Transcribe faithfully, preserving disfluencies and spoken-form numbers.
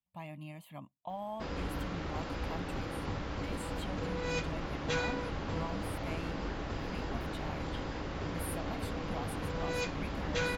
pioneers from all Eastern Bloc countries. These children enjoyed a long, long stay, free of charge. The selection process was rigorous.